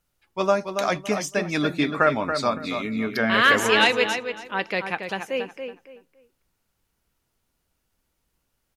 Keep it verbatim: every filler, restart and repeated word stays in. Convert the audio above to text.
Well, I, well, I, I guess then you're looking at Cremont, aren't you? And you're going, ah, okay, see, well, I would, I would, I'd go Cap Classique.